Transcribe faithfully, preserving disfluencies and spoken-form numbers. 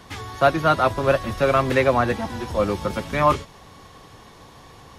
साथ ही साथ आपको मेरा इंस्टाग्राम मिलेगा, वहाँ जाके आप मुझे फॉलो कर सकते हैं। और